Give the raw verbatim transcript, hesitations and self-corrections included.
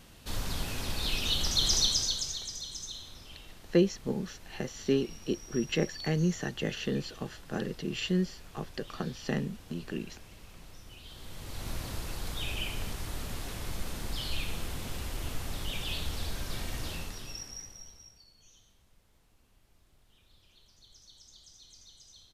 Facebook has said it rejects any suggestions of violations of the consent decrees.